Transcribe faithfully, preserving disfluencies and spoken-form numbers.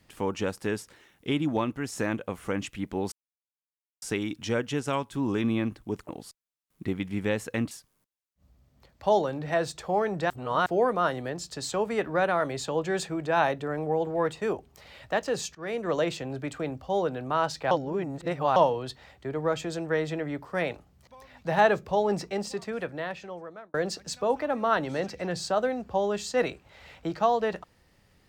for justice, eighty-one percent of French people say judges are too lenient with criminals. David Vives and Poland has torn down four monuments to Soviet Red Army soldiers who died during World War Two. That's as strained relations between Poland and Moscow due to Russia's invasion of Ukraine. The head of Poland's Institute of National Remembrance spoke at a monument in a southern Polish city. He called it